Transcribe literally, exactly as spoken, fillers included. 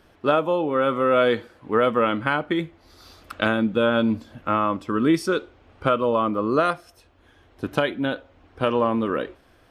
level wherever I wherever I'm happy, and then um, to release it, pedal on the left. To tighten it, pedal on the right.